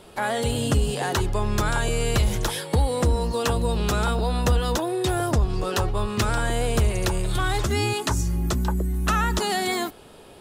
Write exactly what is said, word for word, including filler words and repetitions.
Ali, Ali Bomaye. Ooh, golo goma, wombolo woma, wombolo bomaye. My things